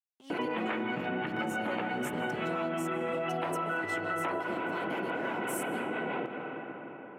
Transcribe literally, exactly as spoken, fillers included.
Even now, because you don't use LinkedIn Jobs, today's professionals you can't find anywhere else.